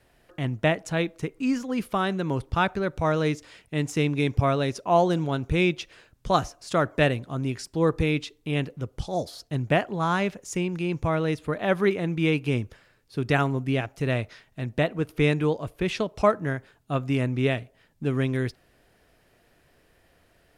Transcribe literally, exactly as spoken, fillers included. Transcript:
and bet type to easily find the most popular parlays and same game parlays all in one page. Plus, start betting on the Explore page and the Pulse and bet live same game parlays for every N B A game. So download the app today and bet with FanDuel, official partner of the N B A. The Ringers.